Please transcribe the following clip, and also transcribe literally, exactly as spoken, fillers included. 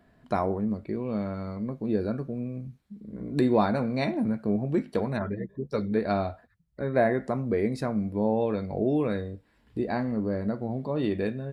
tàu, nhưng mà kiểu là nó cũng giờ đó nó cũng đi hoài nó cũng ngán rồi, nó cũng không biết chỗ nào để cuối tuần đi. Ờ nó ra cái tắm biển xong rồi vô rồi ngủ rồi đi ăn rồi về, nó cũng không có gì để nó